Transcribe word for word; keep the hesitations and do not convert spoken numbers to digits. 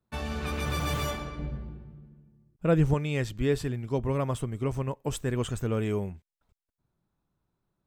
Ραδιοφωνία Ες Μπι Ες, ελληνικό πρόγραμμα, στο μικρόφωνο ο Στέργος Καστελορίου.